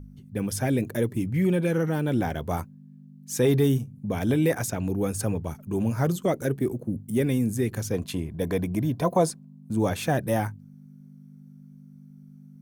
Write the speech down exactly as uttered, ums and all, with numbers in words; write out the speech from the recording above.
da misalin ƙarfe biyu na daren ranar Laraba. Sai dai ba lallai a samu ruwan sama ba domin har zuwa ƙarfe uku yanayin zai kasance daga digiri takwas zuwa sha ɗaya